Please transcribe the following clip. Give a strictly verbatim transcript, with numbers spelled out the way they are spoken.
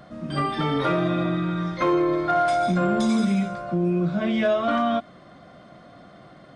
na Tuhan, ngunit kung hayaan